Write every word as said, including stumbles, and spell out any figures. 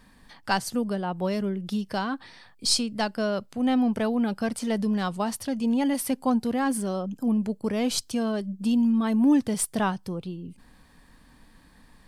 ca slugă la boierul Ghica și dacă punem împreună cărțile dumneavoastră, din ele se conturează un București din mai multe straturi.